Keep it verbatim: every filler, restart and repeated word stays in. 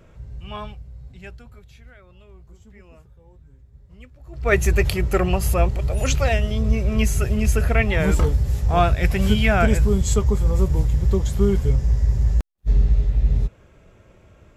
Мам, я только вчера его новый купила. Не покупайте такие тормоза, потому что они не, не, не сохраняют. Ну, а, это не я. Три с половиной часа кофе назад был кипяток, что это?